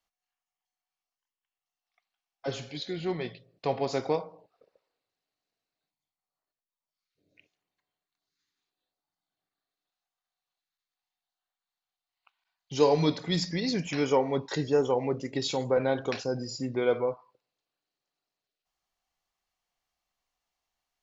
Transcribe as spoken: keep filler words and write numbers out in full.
Ah, je suis plus que chaud, mec. T'en penses à quoi? Genre en mode quiz quiz ou tu veux genre en mode trivia, genre en mode des questions banales comme ça d'ici, de là-bas?